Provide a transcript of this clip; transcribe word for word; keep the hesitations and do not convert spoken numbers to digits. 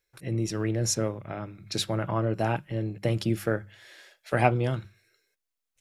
in these arenas. So um, just want to honor that and thank you for for having me on.